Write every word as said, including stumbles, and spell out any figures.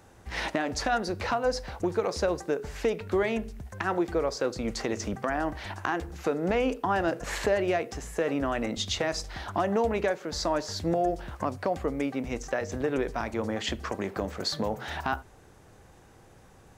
Now in terms of colours, we've got ourselves the fig green and we've got ourselves a utility brown, and for me, I'm a thirty-eight to thirty-nine inch chest. I normally go for a size small. I've gone for a medium here today. It's a little bit baggy on me. I should probably have gone for a small. Uh,